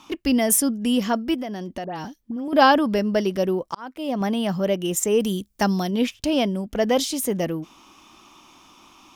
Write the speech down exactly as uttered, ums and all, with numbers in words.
ತೀರ್ಪಿನ ಸುದ್ದಿ ಹಬ್ಬಿದ ನಂತರ ನೂರಾರು ಬೆಂಬಲಿಗರು ಆಕೆಯ ಮನೆಯ ಹೊರಗೆ ಸೇರಿ ತಮ್ಮ ನಿಷ್ಠೆಯನ್ನು ಪ್ರದರ್ಶಿಸಿದರು.